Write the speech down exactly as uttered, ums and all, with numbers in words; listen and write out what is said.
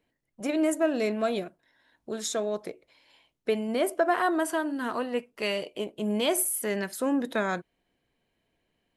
دي بالنسبة للمية وللشواطئ. بالنسبة بقى مثلا هقولك، آه، الناس نفسهم بتوع